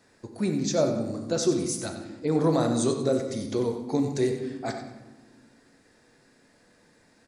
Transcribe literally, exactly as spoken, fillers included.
quindici album da solista e un romanzo dal titolo Con te a